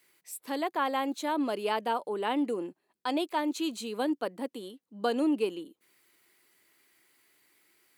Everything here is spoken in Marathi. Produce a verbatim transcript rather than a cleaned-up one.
स्थलकालांच्या मर्यादा ओलांडून अनेकांची जीवनपद्धती बनून गेली.